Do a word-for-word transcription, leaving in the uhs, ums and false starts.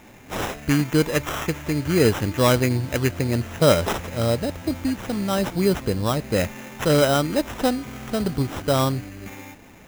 be good at shifting gears and driving everything in first. Uh, that would be some nice wheel spin right there. So um, let's turn, turn the boost down.